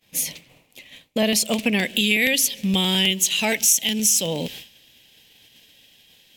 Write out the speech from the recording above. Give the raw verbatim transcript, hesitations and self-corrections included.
Let us open our ears, minds, hearts, and souls